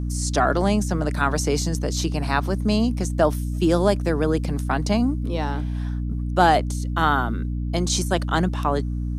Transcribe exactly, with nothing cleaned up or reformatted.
startling, some of the conversations that she can have with me, because they'll feel like they're really confronting. Yeah. But, um, and she's like unapologetic.